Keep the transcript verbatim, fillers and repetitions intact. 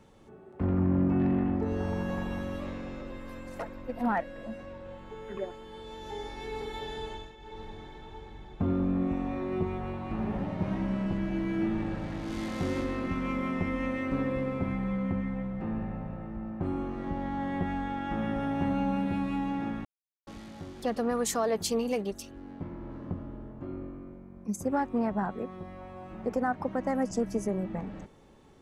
Kita mati. Udah. क्या तुम्हें वो शॉल अच्छी नहीं लगी थी? ऐसी बात नहीं है भाभी, लेकिन आपको पता है मैं चीप चीजें नहीं पहनती।